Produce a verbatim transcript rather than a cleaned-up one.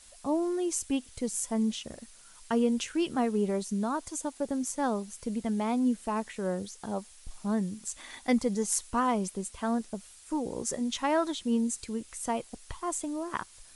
only speak to censure. I entreat my readers not to suffer themselves to be the manufacturers of puns, and to despise this talent of fools and childish means to excite a passing laugh.